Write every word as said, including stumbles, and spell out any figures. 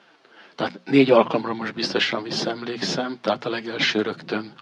Tehát négy alkalomra most biztosan visszaemlékszem, tehát a legelső rögtön